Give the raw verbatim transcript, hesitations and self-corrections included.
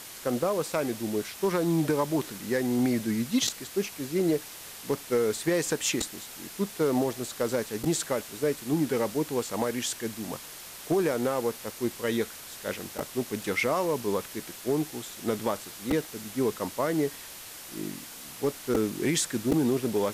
скандала сами думают, что же они не доработали. Я не имею в виду юридически, с точки зрения вот, связи с общественностью. И тут можно сказать, одни скажут, вы знаете, ну не доработала сама Рижская дума. Коли она вот такой проект, скажем так, ну поддержала, был открытый конкурс на двадцать лет, победила компания. И вот Рижской думе нужно было